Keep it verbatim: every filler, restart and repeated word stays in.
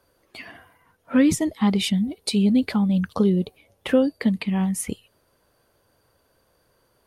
Recent additions to Unicon include Through Concurrency.